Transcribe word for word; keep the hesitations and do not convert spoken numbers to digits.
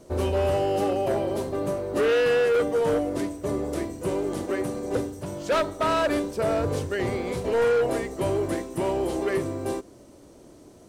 The Lord will glory, glory, glory. Somebody touch me, glory, glory, glory.